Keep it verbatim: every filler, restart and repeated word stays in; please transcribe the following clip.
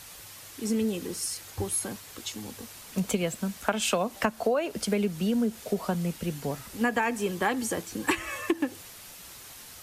изменились вкусы почему-то. Интересно. Хорошо. Какой у тебя любимый кухонный прибор? Надо один, да, обязательно?